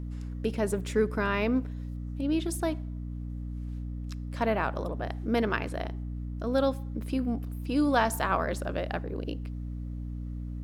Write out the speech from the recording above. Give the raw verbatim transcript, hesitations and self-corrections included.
because of true crime, maybe just like cut it out a little bit, minimize it, a little few few less hours of it every week.